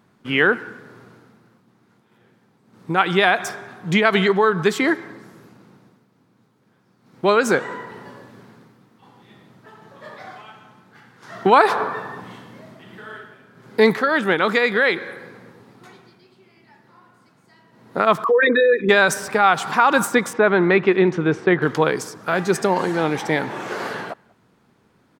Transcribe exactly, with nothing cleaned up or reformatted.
Year? Not yet. Do you have a year word this year? What is it? What? Encouragement. Encouragement. Okay, great. According to, yes, gosh, how did six seven make it into this sacred place? I just don't even understand.